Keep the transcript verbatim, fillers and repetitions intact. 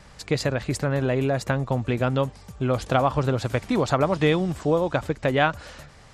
que se registran en la isla están complicando los trabajos de los efectivos. Hablamos de un fuego que afecta ya